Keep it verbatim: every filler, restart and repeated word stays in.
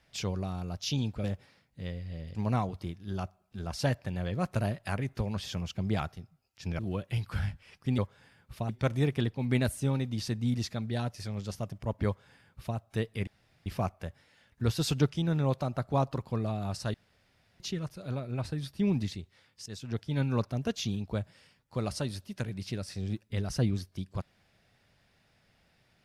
la, la cinque eh, cosmonauti, la, la sette ne aveva tre, e al ritorno si sono scambiati, ce n'erano due, e quindi fa, per dire che le combinazioni di sedili scambiati sono già state proprio fatte e rifatte. Lo stesso giochino nell'ottantaquattro con la Soyuz la, la, la Soyuz T undici, stesso giochino nell'ottantacinque con la Soyuz T tredici la, e la Soyuz T quattordici.